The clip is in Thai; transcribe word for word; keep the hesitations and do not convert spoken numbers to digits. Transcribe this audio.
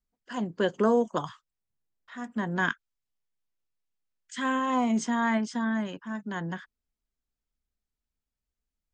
แผ่นเปลือกโลกเหรอภาคนั้นน่ะใช่ใช่ใช่ภาคนั้นนะคะ